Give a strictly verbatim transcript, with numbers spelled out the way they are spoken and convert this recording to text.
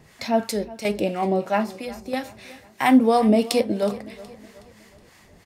how to take a normal glass P S D F and we'll make it look